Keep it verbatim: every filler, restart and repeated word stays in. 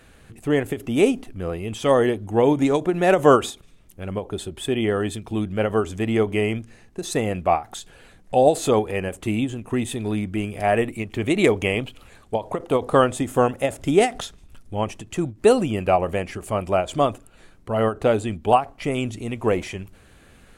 three hundred fifty-eight million dollars, sorry, to grow the open metaverse. Animoca subsidiaries include metaverse video game, The Sandbox. Also N F Ts increasingly being added into video games, while cryptocurrency firm F T X launched a two billion dollars venture fund last month, prioritizing blockchain's integration